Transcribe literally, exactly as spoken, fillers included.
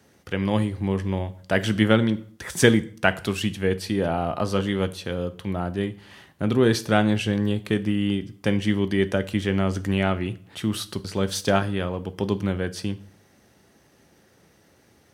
pre mnohých možno tak, že by veľmi chceli takto žiť veci a, a zažívať uh, tú nádej. Na druhej strane, že niekedy ten život je taký, že nás gniaví, či už sú to zlé vzťahy alebo podobné veci.